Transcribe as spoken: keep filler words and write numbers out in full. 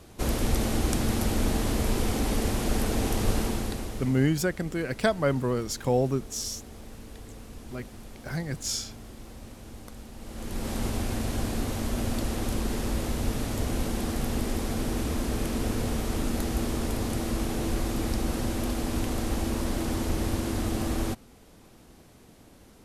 The moves I can do, I can't remember what it's called. It's like, I think it's